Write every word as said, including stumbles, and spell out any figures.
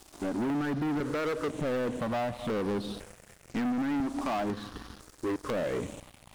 that we may be the better prepared for thy service. In the name of Christ we pray.